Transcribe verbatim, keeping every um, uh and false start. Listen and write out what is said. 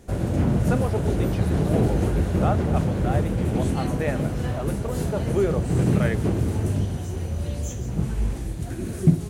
Це може бути частково газ або навіть його антена. Електроніка виробки траєкторії.